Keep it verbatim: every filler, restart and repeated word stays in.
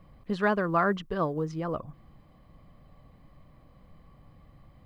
His rather large bill was yellow.